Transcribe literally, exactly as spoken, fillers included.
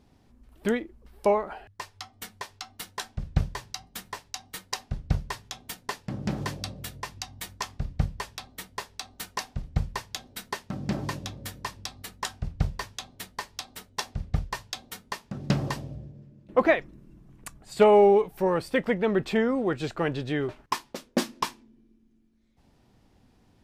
three, four. Okay, so for stick lick number two, we're just going to do